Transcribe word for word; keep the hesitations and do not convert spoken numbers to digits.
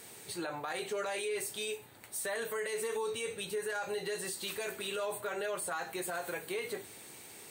लंबाई चौड़ाई है इसकी, सेल्फ एडेसिव होती है, पीछे से आपने जस्ट स्टिकर पील ऑफ करने और साथ के साथ रख के